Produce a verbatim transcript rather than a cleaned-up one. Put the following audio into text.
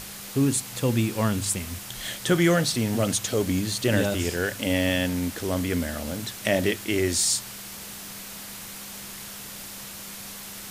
Who's Toby Orenstein? Toby Orenstein runs Toby's Dinner yes. Theater in Columbia, Maryland, and it is